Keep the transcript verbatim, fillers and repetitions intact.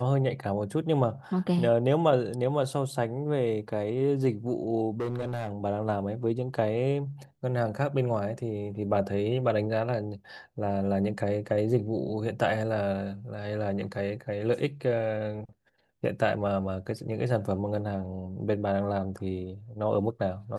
Nó hơi nhạy cảm một chút nhưng mà Ok. n- nếu mà nếu mà so sánh về cái dịch vụ bên ngân hàng bà đang làm ấy với những cái ngân hàng khác bên ngoài ấy, thì thì bà thấy bà đánh giá là là là những cái cái dịch vụ hiện tại hay là, là hay là những cái cái lợi ích ờ, hiện tại mà mà cái những cái sản phẩm mà ngân hàng bên bà đang làm thì nó ở mức nào? Nó